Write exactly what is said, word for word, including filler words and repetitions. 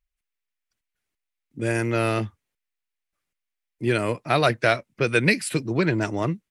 then, uh, you know, I like that. But the Knicks took the win in that one.